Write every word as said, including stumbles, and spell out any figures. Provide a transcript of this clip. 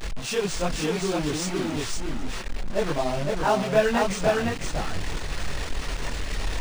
You should have stuck your sleeve. Never mind. I'll be better next time.